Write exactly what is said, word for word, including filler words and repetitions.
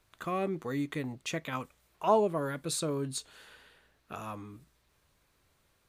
com, where you can check out all of our episodes. Um,